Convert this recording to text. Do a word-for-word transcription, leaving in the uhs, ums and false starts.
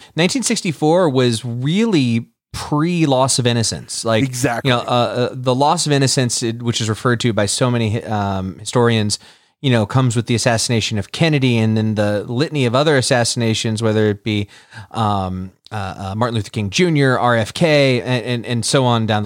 nineteen sixty-four was really pre-Loss of Innocence. Like, exactly. You know, uh, uh, the Loss of Innocence, which is referred to by so many um, historians, you know, comes with the assassination of Kennedy and then the litany of other assassinations, whether it be um, uh, uh, Martin Luther King Junior, R F K, and, and, and so on down